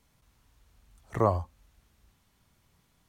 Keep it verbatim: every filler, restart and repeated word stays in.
را